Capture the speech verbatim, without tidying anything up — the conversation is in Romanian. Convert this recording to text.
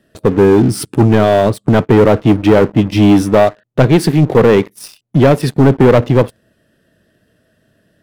de spunea, spunea peiorativ J R P Gs, dar dacă e să fim corecți, ea ți spune peiorativ